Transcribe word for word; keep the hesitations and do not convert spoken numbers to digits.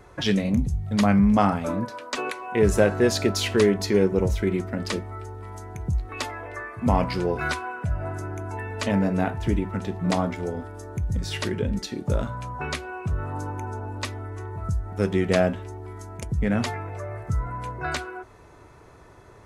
imagining in my mind is that this gets screwed to a little three D printed module, and then that three D printed module is screwed into the the doodad, you know?